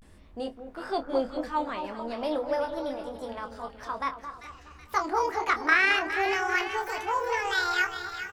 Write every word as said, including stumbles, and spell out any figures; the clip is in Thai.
นี่ก็คือมึงเพิ่งเข้าใหม่อะมึงยังไม่รู้เลยว่าพี่นิวเนี่ยจริงๆแล้วเขาเขาแบบสองทุ่มคือกลับบ้านคือนอนคือสี่ทุ่มนอนแล้ว